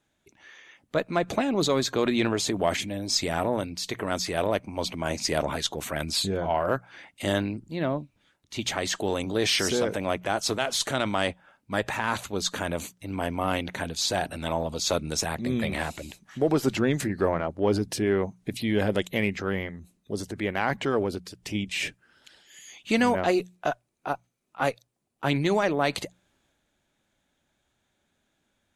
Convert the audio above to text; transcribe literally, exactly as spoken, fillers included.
But my plan was always go to the University of Washington in Seattle and stick around Seattle like most of my Seattle high school friends yeah. are and, you know, teach high school English or That's something it. like that. So that's kind of my, my path was kind of in my mind kind of set. And then all of a sudden this acting mm. thing happened. What was the dream for you growing up? Was it to, if you had like any dream, was it to be an actor or was it to teach? You know, you know? I, uh, I, I, I knew I liked